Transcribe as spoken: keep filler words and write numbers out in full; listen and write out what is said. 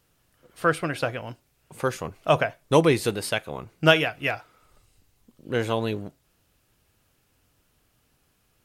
First one or second one? First one. Okay. Nobody's done the second one. Not yet, yeah. There's only...